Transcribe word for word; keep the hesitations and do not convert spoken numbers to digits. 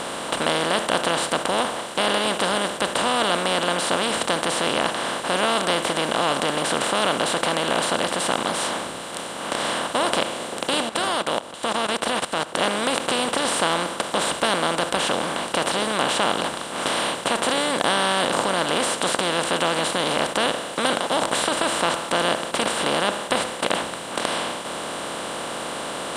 mejlet att rösta på eller inte hunnit betala medlemsavgiften till Svea, hör av dig till din avdelningsordförande så kan ni lösa det tillsammans. Okej, idag då så har vi träffat en mycket intressant och spännande person, Katrin Marschall. Katrin är journalist och skriver för Dagens Nyheter, men också författare till flera böcker.